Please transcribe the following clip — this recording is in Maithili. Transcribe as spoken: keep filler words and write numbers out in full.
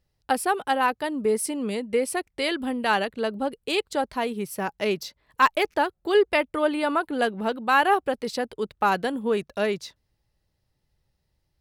असम अराकन बेसिनमे देशक तेल भण्डारक लगभग एक चौथाई हिस्सा अछि आ एतय कुल पेट्रोलियमक लगभग बारह प्रतिशत उत्पादन होइत अछि।